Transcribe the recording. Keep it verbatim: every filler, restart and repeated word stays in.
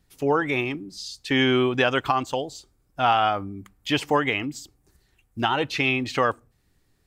four games to the other consoles, um, just four games. Not a change to our